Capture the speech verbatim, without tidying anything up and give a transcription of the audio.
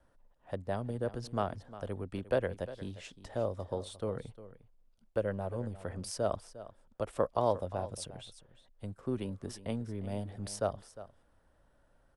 had now made up his mind that it would be better that he should tell the whole story, better not only for himself, but for all the Vavasors, including this angry man himself.